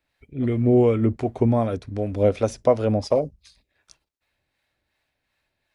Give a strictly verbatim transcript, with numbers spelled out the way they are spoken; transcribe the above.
Le mot, euh, le pot commun, là, et tout. Bon, bref, là, c'est pas vraiment ça.